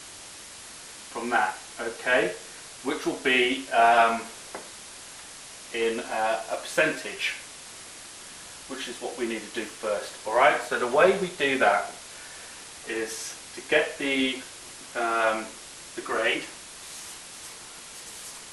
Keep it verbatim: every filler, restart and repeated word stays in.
from that, okay, which will be um, in uh, a percentage, which is what we need to do first. Alright, so the way we do that is to get the, um, the grade.